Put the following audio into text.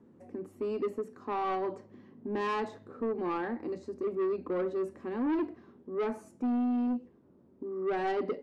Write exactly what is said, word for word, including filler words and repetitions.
You can see this is called Matte Kumar, and it's just a really gorgeous kind of like rusty red